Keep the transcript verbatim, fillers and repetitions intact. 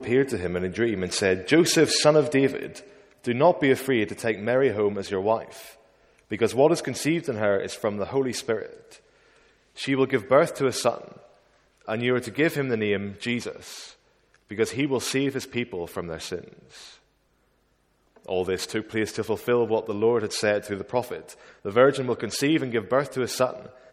appeared to him in a dream and said, "Joseph, son of David, do not be afraid to take Mary home as your wife, because what is conceived in her is from the Holy Spirit. She will give birth to a son, and you are to give him the name Jesus, because he will save his people from their sins." All this took place to fulfill what the Lord had said through the prophet. "The virgin will conceive and give birth to a son,